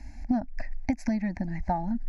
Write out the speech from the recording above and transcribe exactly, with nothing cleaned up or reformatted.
Look, it's later than I thought.